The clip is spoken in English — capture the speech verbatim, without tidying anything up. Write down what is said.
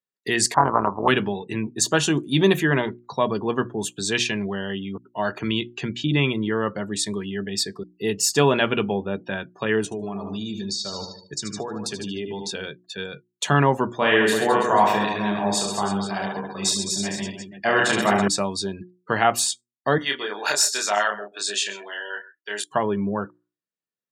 is kind of unavoidable, in especially even if you're in a club like Liverpool's position where you are com- competing in Europe every single year, basically. It's still inevitable that that players will want to leave, and so it's important to be able to to turn over players for profit and then also find those adequate placements. And I think Everton find themselves in perhaps arguably a less desirable position where there's probably more